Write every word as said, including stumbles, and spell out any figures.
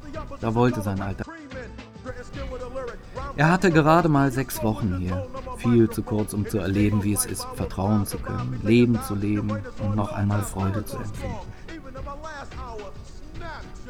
Da wollte sein Alter. Er hatte gerade mal sechs Wochen hier. Viel zu kurz, um zu erleben, wie es ist, vertrauen zu können, Leben zu leben und noch einmal Freude zu empfinden.